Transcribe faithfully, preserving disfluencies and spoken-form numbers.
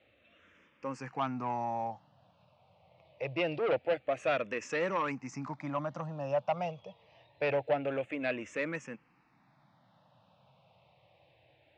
Entonces, cuando es bien duro, pues, pasar de cero a veinticinco kilómetros inmediatamente, pero cuando lo finalicé me sentí